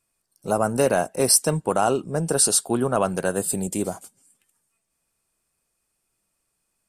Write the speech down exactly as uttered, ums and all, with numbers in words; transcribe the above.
La bandera és temporal mentre s'escull una bandera definitiva.